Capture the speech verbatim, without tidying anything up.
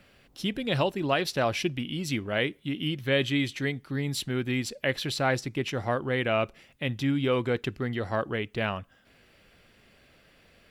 Keeping a healthy lifestyle should be easy, right? You eat veggies, drink green smoothies, exercise to get your heart rate up, and do yoga to bring your heart rate down.